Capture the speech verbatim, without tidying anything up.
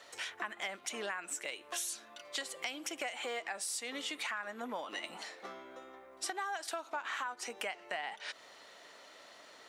and empty landscapes. Just aim to get here as soon as you can in the morning. So now let's talk about how to get there.